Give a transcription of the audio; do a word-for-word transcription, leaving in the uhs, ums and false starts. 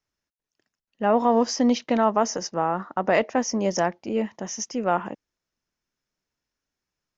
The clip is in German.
Laura wusste nicht genau, was es war, aber etwas in ihr sagte ihr, dass es die Wahrheit war.